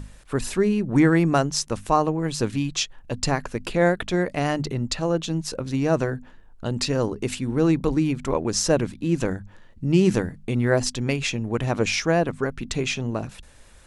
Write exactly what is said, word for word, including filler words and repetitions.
For three weary months the followers of each attack the character and intelligence of the other, until, if you really believed what was said of either, neither, in your estimation, would have a shred of reputation left.